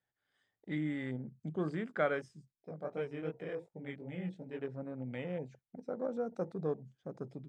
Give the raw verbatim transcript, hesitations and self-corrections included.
E, inclusive, cara, esse tempo atrás ele até ficou meio doente, andei levando ele no médico, mas agora já tá tudo já tá tudo